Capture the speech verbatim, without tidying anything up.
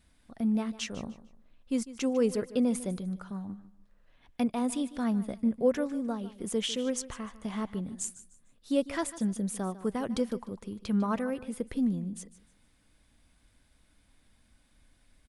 and natural. His joys are innocent and calm. And as he finds that an orderly life is the surest path to happiness, he accustoms himself without difficulty to moderate his opinions